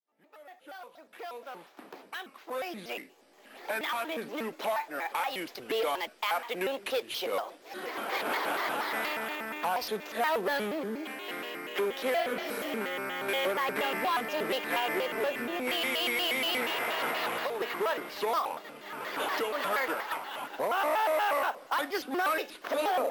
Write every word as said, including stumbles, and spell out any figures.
I'm crazy. And I'm his new partner. I used to be on an afternoon kid show. I should tell them to kill and I don't want to because it was me. Oh, it's one song. Don't hurt her. I just want it to